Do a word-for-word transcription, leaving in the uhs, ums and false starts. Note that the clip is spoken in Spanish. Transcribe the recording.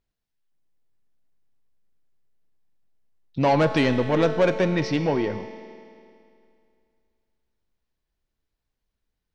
No, me estoy yendo por, la, por el tecnicismo, viejo.